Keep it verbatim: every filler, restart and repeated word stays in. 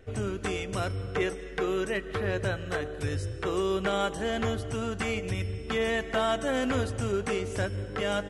സ്തുതി മർത്യർക്കു രക്ഷ തന്ന ക്രിസ്തുനാഥനു സ്തുതി, നിത്യതാതനു സ്തുതി, സത്യാത്മ